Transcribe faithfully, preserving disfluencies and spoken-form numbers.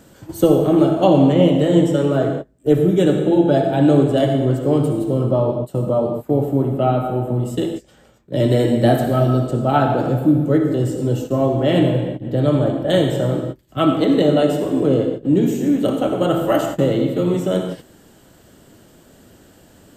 So I'm like, oh man, dang, son, like, if we get a pullback, I know exactly where it's going to. It's going about to about four forty-five, four forty-six. And then that's where I look to buy. But if we break this in a strong manner, then I'm like, dang, son, I'm in there like swimwear. New shoes, I'm talking about a fresh pair. You feel me, son?